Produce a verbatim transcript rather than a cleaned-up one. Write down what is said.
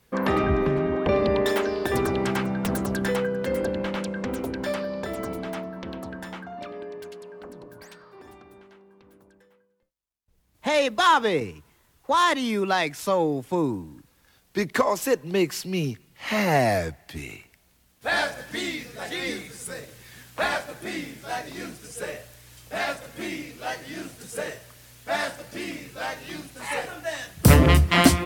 Hey, Bobby, why do you like soul food? Because it makes me happy. Pass the peas like you used to say. Pass the peas like you used to say. Pass the peas like you used to say. Pass the peas like you used to say.